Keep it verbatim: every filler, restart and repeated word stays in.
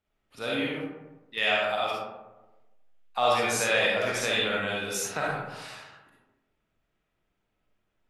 Was that you? Yeah, I was. I was gonna say. I was gonna say you better know this.